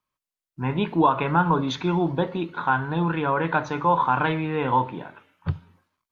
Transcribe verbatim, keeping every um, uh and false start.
Medikuak emango dizkigu beti janneurria orekatzeko jarraibide egokiak.